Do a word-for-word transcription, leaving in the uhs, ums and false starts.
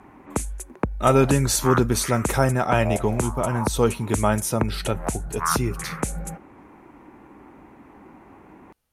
Allerdings wurde bislang keine Einigung über einen solchen gemeinsamen Standpunkt erzielt.